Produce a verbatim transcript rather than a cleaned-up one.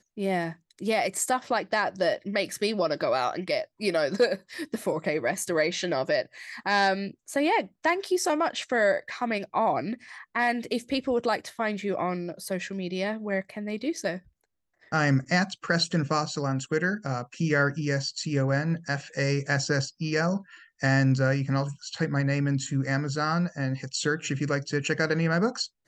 Yeah. Yeah, it's stuff like that that makes me want to go out and get, you know, the, the four K restoration of it. Um, so yeah, thank you so much for coming on. And if people would like to find you on social media, where can they do so? I'm at Preston Fossil on Twitter, uh, P R E S T O N F A S S E L. And uh, you can also just type my name into Amazon and hit search if you'd like to check out any of my books.